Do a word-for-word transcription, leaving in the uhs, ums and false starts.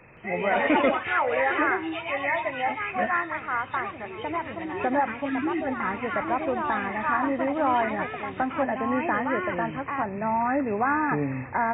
หัวเข่าเลยค่ะอย่างเงี้ยอย่างเงี้ยได้บ้างนะคะต่างกันสำหรับสำหรับคนที่มีปัญหาเกี่ยวกับรับดวงตานะคะมีริ้วรอยเนี่ยบางคนอาจจะมีสาเหตุจากการพักผ่อนน้อยหรือว่า